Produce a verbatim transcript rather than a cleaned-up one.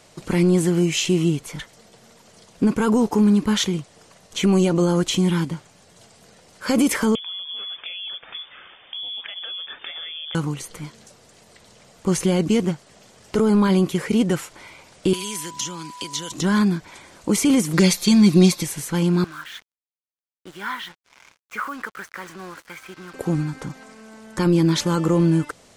пронизывающий ветер. На прогулку мы не пошли, чему я была очень рада. Ходить холодно удовольствие. После обеда трое маленьких Ридов, Элиза, Джон и Джорджиана, уселись в гостиной вместе со своей мамашей. Я же тихонько проскользнула в соседнюю комнату. Там я нашла огромную